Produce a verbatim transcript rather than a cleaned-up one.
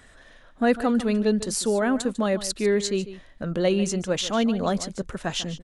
I have come to England to soar out of my obscurity and blaze into a shining light of the profession.